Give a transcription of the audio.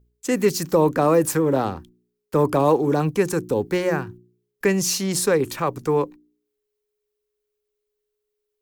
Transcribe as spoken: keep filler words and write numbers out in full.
这就是杜高的厝啦。杜高有人叫做杜伯啊，跟蟋蟀差不多。